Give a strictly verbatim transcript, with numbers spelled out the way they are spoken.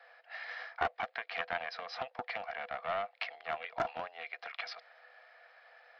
아파트 계단에서 성폭행하려다가 김양의 어머니에게 들켜서